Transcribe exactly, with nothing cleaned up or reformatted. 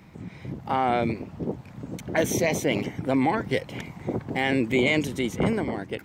um, assessing the market and the entities in the market